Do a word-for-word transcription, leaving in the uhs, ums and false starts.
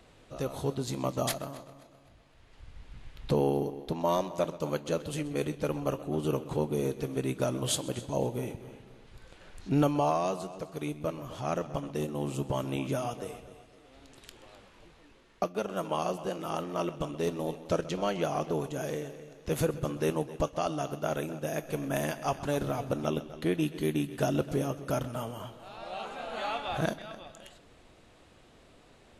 ते खुद जिम्मेदार हाँ। तो तमाम तर तवज्जो तुसी मेरी तरफ मरकूज रखोगे तो मेरी गल नूं समझ पाओगे। नमाज तकरीबन हर बंदे नूं जुबानी याद है। अगर नमाज दे नाल नाल बंदे नूं तर्जमा याद हो जाए तो फिर बंदे नूं पता लगता रहिंदा है कि मैं अपने रब नाल केड़ी केड़ी गल पिया करना वा है।